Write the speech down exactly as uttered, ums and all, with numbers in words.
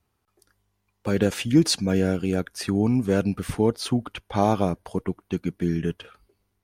Bei der Vilsmeier-Reaktion werden bevorzugt Para-Produkte gebildet.